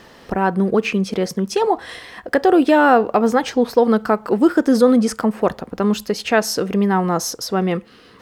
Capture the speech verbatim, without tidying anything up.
про одну очень интересную тему, которую я обозначила условно как выход из зоны дискомфорта, потому что сейчас времена у нас с вами